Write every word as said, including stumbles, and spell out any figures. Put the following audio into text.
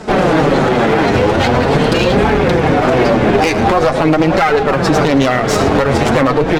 E cosa fondamentale per un sistema, per un sistema a doppio